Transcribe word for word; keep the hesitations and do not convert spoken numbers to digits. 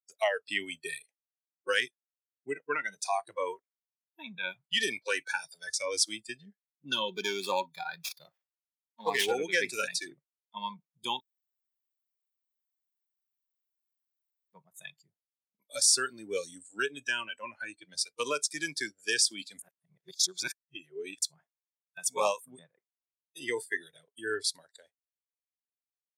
our P O E day, right? We're not going to talk about... Kinda. You didn't play Path of Exile this week, did you? No, but it was all guide stuff. Okay, well, we'll get into that too. Um, don't... Oh, my thank you. I certainly will. You've written it down. I don't know how you could miss it. But let's get into this week. In it serves it. That's why. That's why well, you'll figure it out. You're a smart guy.